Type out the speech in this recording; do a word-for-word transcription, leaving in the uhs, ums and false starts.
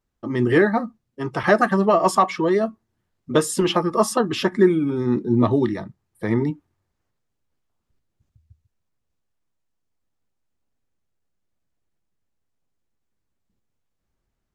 من غيرها انت حياتك هتبقى اصعب شويه، بس مش هتتاثر بالشكل ال- المهول يعني. فاهمني؟